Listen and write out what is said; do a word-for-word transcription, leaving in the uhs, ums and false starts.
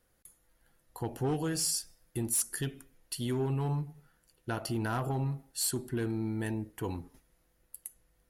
Corporis inscriptionum Latinarum supplementum.